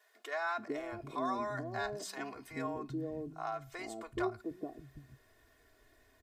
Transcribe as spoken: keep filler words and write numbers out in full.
Gab and Parler at Sam Whitfield, uh, Facebook dot